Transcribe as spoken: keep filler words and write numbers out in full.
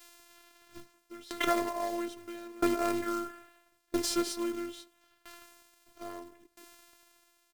there's kind of always been an under consistently. There's um,